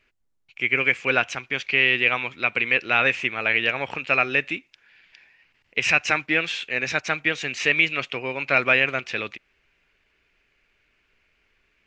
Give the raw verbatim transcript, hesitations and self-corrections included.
que creo que fue la Champions que llegamos, la primer, la décima, la que llegamos contra el Atleti. Esa Champions, en esa Champions en semis nos tocó contra el Bayern de Ancelotti.